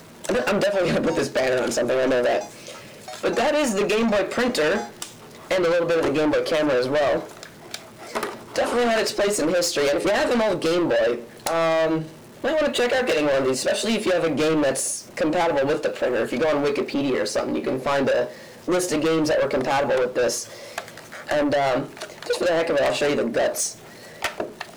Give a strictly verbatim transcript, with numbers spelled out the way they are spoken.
I'm definitely going to put this banner on something, I know that. But that is the Game Boy printer, and a little bit of the Game Boy camera as well. Definitely had its place in history, and if you have an old Game Boy, um, you might want to check out getting one of these, especially if you have a game that's compatible with the printer. If you go on Wikipedia or something, you can find a list of games that were compatible with this. And um, just for the heck of it, I'll show you the guts.